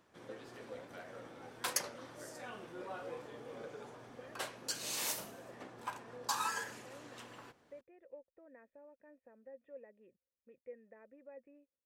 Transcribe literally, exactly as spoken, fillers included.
ᱯᱮᱴᱮᱨ ᱚᱠᱛᱚ ᱱᱟᱥᱟᱣ ᱟᱠᱟᱱ ᱥᱟᱢᱨᱟᱡᱽᱡᱚ ᱞᱟᱹᱜᱤᱫ ᱢᱤᱫᱴᱮᱱ ᱫᱟᱹᱵᱤ ᱵᱟᱹᱡᱤ